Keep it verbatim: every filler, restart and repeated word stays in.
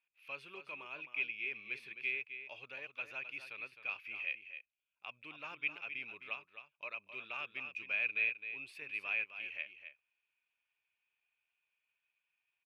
فضل و کمال کے لیے مصر کے عہدۂ قضا کی سند کافی ہے۔ عبداللہ بن ابی مرہ اور عبداللہ بن جبیر نے ان سے روایت کی ہے۔